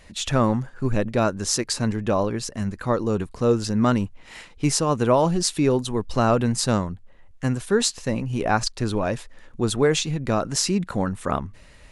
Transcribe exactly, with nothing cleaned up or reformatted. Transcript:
home, who had got the six hundred dollars and the cartload of clothes and money, he saw that all his fields were plowed and sown, and the first thing he asked his wife was where she had got the seed corn from.